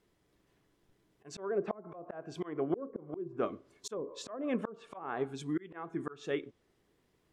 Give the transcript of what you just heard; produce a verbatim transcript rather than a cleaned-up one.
And so we're going to talk about that this morning, the work of wisdom. So starting in verse five, as we read down through verse eight,